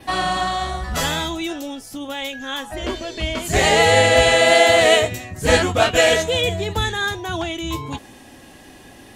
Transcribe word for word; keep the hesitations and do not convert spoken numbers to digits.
Now you munsuwa inha Zerubbabel Zerubbabel